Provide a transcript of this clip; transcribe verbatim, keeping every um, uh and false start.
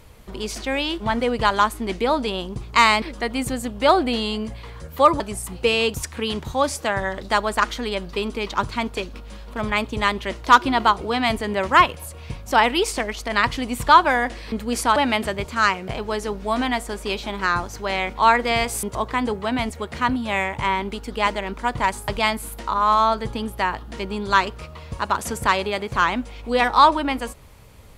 History. One day we got lost in the building, and that this was a building for this big screen poster that was actually a vintage, authentic from nineteen hundred, talking about women's and their rights. So I researched and actually discovered, and we saw women's at the time. It was a women association house where artists and all kinds of women's would come here and be together and protest against all the things that they didn't like about society at the time. We are all women's